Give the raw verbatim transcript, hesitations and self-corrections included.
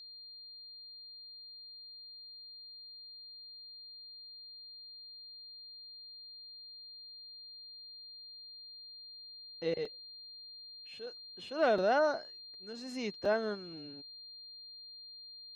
Eh, yo, yo la verdad, no sé si están